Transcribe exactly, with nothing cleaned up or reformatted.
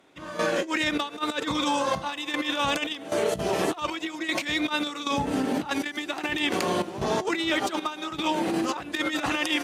우리의 맘만 가지고도 아니 됩니다. 하나님 아버지, 우리의 계획만으로도 안 됩니다. 하나님 우리 열정만으로도 안 됩니다. 하나님